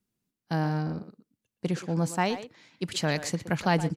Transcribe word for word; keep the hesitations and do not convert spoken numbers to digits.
э, перешел на сайт, и человек, кстати, прошла один